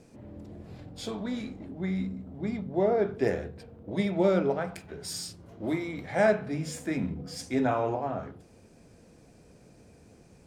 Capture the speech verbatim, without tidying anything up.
So we we we were dead. We were like this. We had these things in our lives.